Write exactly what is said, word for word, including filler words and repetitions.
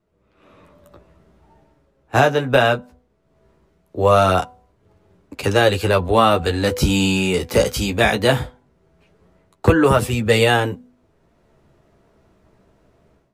هذا الباب وكذلك الأبواب التي تأتي بعده كلها في بيان